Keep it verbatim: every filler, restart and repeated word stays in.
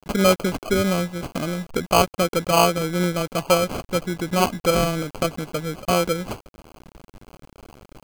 Pinocchio's fear Moses Simon, that barked like a dog or whinnied like a horse, but who did not go on the toughness of his odors.